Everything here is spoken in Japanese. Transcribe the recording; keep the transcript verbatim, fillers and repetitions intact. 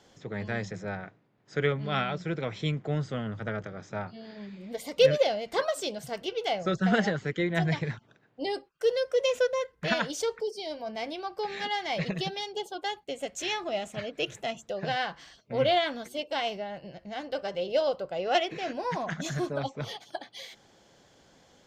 とかに対してさ、それをまあ、それとか貧困層の方々がさ、うん、叫びだよね。魂の叫びだよ。そう、魂の叫びなんだけど。ぬっくぬくで育って、衣食住も何も困らない、イケメンで育ってさ、ちやほやされてきた人が、うん、俺らの世界が何とかでようとか言われても、そうそう